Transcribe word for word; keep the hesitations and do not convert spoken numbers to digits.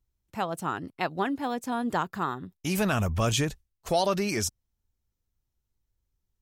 Peloton at one peloton dot com. Even on a budget, quality is